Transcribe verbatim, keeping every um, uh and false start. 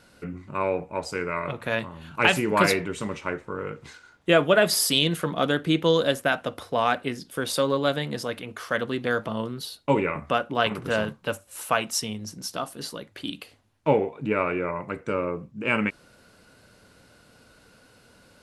I'll I'll say that. Okay. Um, I I've, see why there's so much hype for it. Yeah, what I've seen from other people is that the plot is for Solo Leveling is like incredibly bare bones. Oh yeah. But like one hundred percent. the the fight scenes and stuff is like peak. Oh yeah, yeah. Like the, the anime